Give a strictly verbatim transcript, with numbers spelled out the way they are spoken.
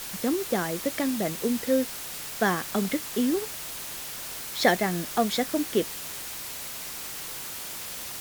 chống chọi với căn bệnh ung thư và ông rất yếu. Sợ rằng ông sẽ không kịp